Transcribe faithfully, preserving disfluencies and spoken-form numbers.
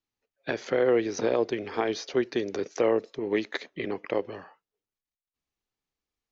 A fair is held in High Street in the third week in October.